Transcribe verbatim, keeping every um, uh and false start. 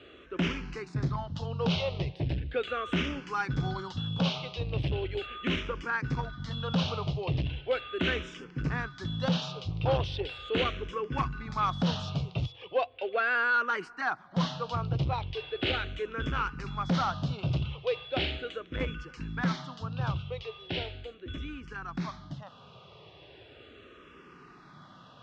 The briefcase is on pro, no gimmicks. Cause I'm smooth like oil, pocket in the soil. Used to pack coke in aluminum foil. Work the nation and the nation, all shit, so I could blow up, be my associates. What a wild lifestyle. Walk around the clock with the clock and a knot in my sock, yeah. Wake up to the pager, bound to announce, bigger than from the G's that I fucking count.